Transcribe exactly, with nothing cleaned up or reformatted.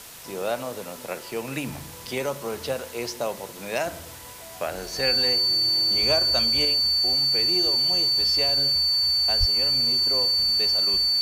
ciudadanos de nuestra región Lima. Quiero aprovechar esta oportunidad para hacerle llegar también un pedido muy especial al señor Ministro de Salud.